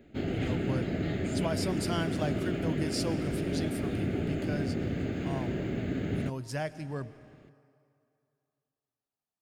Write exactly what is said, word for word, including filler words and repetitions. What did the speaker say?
You know, but that's why sometimes like crypto gets so confusing for people because um, you know exactly where